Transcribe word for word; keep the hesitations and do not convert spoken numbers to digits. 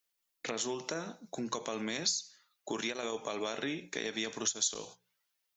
Resulta que un cop al mes corria la veu pel barri que hi havia processó.